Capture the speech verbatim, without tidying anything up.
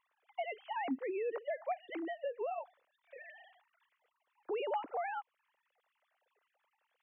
It is time for you to start questioning Missus Wu. We walk around.